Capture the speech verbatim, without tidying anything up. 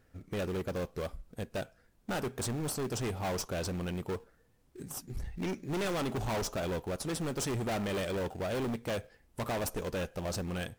mitä tuli katsottua. Että mä tykkäsin, mun mielestä se oli tosi hauska ja semmonen niinku, nimenomaan niinku hauska elokuva. Et se oli semmonen tosi hyvä meille elokuva, ei ollut mikään vakavasti otettava semmonen